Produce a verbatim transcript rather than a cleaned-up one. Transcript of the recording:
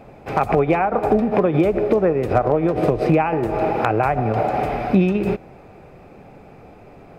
Apoyar un proyecto de desarrollo social al año y